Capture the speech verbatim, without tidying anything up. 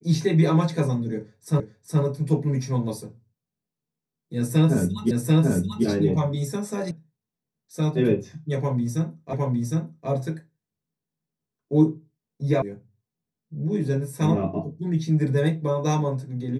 İşte bir amaç kazandırıyor. San- sanatın toplum için olması. Yani sanatı Ha, sanat, yani sanatı ha, sanat için yani yapan bir insan sadece sanatı toplum evet. için yapan bir insan, yapan bir insan artık o yapıyor. Bu yüzden de sanat Ya toplum içindir demek bana daha mantıklı geliyor.